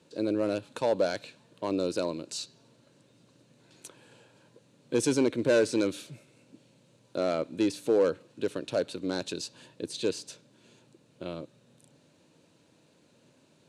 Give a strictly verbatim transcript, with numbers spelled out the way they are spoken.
and then run a callback on those elements. This isn't a comparison of uh, these four different types of matches. It's just uh,